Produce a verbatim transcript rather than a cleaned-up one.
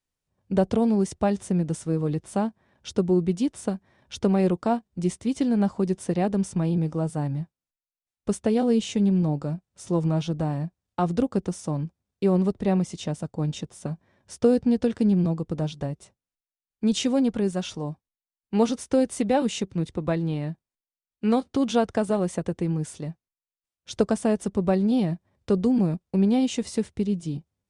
Дотронулась пальцами до своего лица, чтобы убедиться, что моя рука действительно находится рядом с моими глазами. Постояла еще немного, словно ожидая, а вдруг это сон, и он вот прямо сейчас окончится, стоит мне только немного подождать. Ничего не произошло. Может, стоит себя ущипнуть побольнее? Но тут же отказалась от этой мысли. Что касается побольнее, то, думаю, у меня еще все впереди,